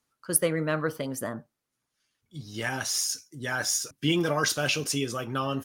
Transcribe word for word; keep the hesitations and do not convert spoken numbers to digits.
because they remember things then. Yes. Yes. Being that our specialty is like non